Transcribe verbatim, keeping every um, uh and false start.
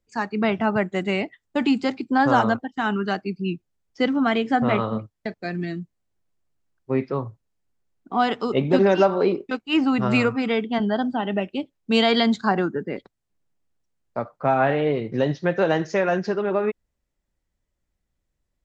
साथ ही बैठा करते थे, तो टीचर कितना ज्यादा हाँ परेशान हो जाती थी सिर्फ हमारे एक साथ बैठने हाँ के चक्कर में। वही तो। और उ- एकदम से क्योंकि मतलब वही। क्योंकि जीरो हाँ पीरियड के अंदर हम सारे बैठ के मेरा ही लंच खा रहे होते थे। सबका, अरे लंच में तो, लंच से लंच से तो मेरे को भी